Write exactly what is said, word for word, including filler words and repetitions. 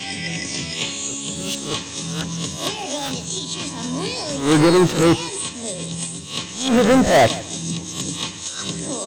going to teach you some really We're getting close. Impact.